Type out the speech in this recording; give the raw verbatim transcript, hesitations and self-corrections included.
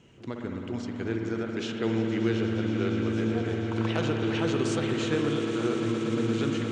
تمكن من التونسي كذلك زاد باش كونه يواجه الحجر الحجر الصحي الشامل ما نجمش